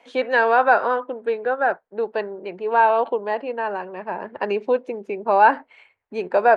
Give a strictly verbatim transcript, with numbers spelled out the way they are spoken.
คิดนะว่าแบบ เออ คุณปิงก็แบบดูเป็นอย่างที่ว่าว่า คุณแม่ที่น่ารักนะคะ อันนี้พูดจริง ๆ เพราะว่าหญิงก็แบบ